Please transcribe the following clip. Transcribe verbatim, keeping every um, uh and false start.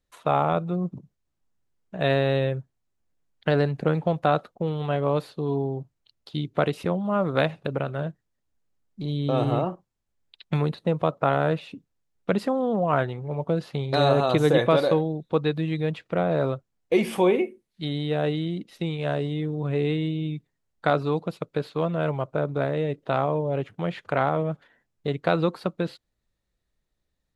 Passado, é, ela entrou em contato com um negócio que parecia uma vértebra, né? E Aham. muito tempo atrás, parecia um alien, alguma coisa assim. E Aham, aquilo ali certo. Era... passou o poder do gigante para ela. E foi? E aí, sim, aí o rei casou com essa pessoa, não era uma plebeia e tal, era tipo uma escrava. Ele casou com essa pessoa